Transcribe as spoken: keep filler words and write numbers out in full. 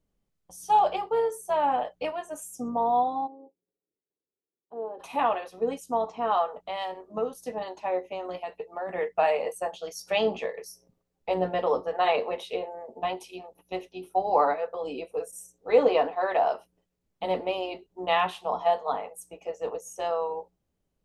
So it was uh, it was a small uh, town. It was a really small town, and most of an entire family had been murdered by essentially strangers in the middle of the night, which in nineteen fifty-four, I believe, was really unheard of. And it made national headlines because it was so